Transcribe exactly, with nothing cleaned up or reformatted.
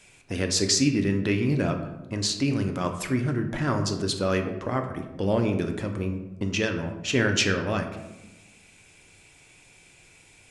They had succeeded in digging it up and stealing about three hundred pounds of this valuable property belonging to the company in general, share and share alike.